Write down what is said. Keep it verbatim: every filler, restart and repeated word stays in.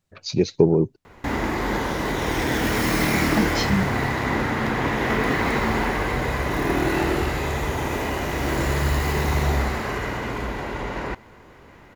जिसको बोलते अच्छा।